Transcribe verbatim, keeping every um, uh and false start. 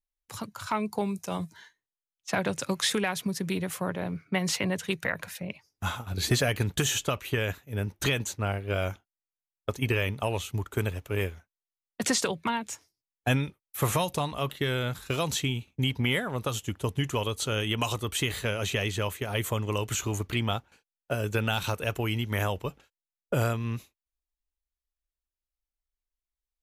gang komt, dan zou dat ook soelaas moeten bieden voor de mensen in het Repair Café. Ah, dus dit is eigenlijk een tussenstapje in een trend naar uh, dat iedereen alles moet kunnen repareren. Het is de opmaat. En vervalt dan ook je garantie niet meer? Want dat is natuurlijk tot nu toe altijd, uh, je mag het op zich, uh, als jij zelf je iPhone wil openschroeven, prima. Uh, daarna gaat Apple je niet meer helpen. Um,